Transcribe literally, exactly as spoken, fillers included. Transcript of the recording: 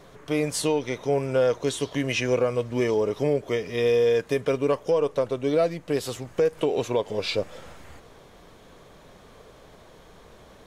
Penso che con questo qui mi ci vorranno due ore. Comunque eh, temperatura a cuore ottantadue gradi, presa sul petto o sulla coscia.